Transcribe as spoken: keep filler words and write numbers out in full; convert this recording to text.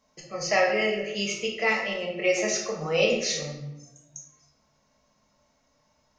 Responsable de logística en empresas como Ericsson.